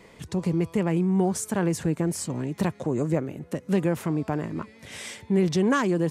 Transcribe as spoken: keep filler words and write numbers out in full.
che metteva in mostra le sue canzoni, tra cui ovviamente The Girl from Ipanema. Nel gennaio del